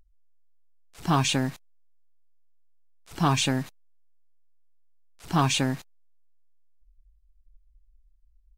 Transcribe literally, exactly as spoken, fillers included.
Posher. Posher. Posher.